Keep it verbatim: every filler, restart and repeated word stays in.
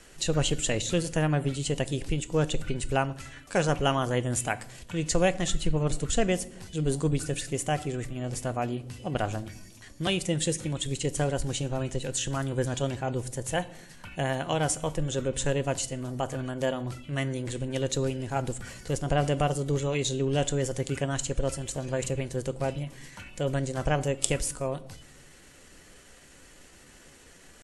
trzeba się przejść. Tu zostawiamy, jak widzicie, takich pięć kółeczek, pięć plam, każda plama za jeden stack. Czyli trzeba jak najszybciej po prostu przebiec, żeby zgubić te wszystkie staki, żebyśmy nie dostawali obrażeń. No i w tym wszystkim oczywiście cały raz musimy pamiętać o trzymaniu wyznaczonych adów w C C e, oraz o tym, żeby przerywać tym Battle Menderom mending, żeby nie leczyły innych adów. To jest naprawdę bardzo dużo, jeżeli uleczył je za te kilkanaście procent, czy tam dwadzieścia pięć to jest dokładnie, to będzie naprawdę kiepsko.